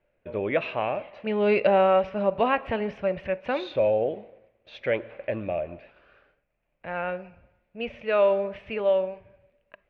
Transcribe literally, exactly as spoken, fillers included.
With all your heart, miluj uh, svojho Boha celým svojim srdcom, soul, strength and mind. Uh, mysľou, silou